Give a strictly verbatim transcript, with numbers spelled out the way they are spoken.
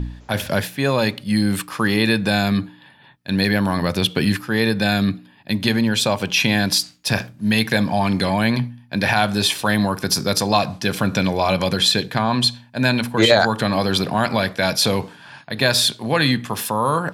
I, f- I feel like you've created them, and maybe I'm wrong about this, but you've created them and given yourself a chance to make them ongoing and to have this framework that's that's a lot different than a lot of other sitcoms. And then, of course, yeah. you've worked on others that aren't like that. So I guess, what do you prefer?